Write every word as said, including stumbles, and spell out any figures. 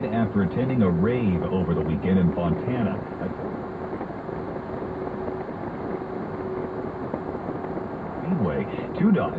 after attending a rave over the weekend in Fontana. Anyway, two dogs.